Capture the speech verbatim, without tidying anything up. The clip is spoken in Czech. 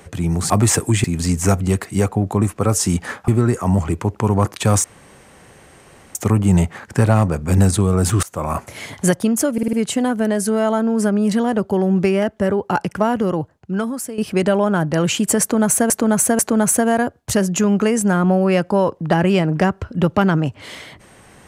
Primus, aby se užili vzít za vděk jakoukoliv prací, vyvili a mohli podporovat část rodiny, která ve Venezuele zůstala. Zatímco většina Venezuelanů zamířila do Kolumbie, Peru a Ekvádoru, mnoho se jich vydalo na delší cestu na sever, na sever, na sever přes džungli známou jako Darien Gap do Panamy.